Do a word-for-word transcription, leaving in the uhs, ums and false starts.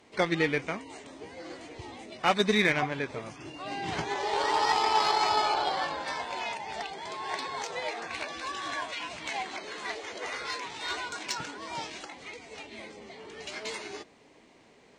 का भी ले लेता हूँ, आप इधर ही रहना, मैं लेता हूँ।